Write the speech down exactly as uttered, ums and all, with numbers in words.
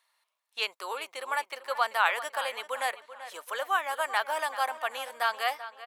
என் தோழி திருமணத்திற்கு வந்த அழகு கலை நிபுணர் எவ்வளவு அழகா நக அலங்காரம் பண்ணியிருந்தாங்க.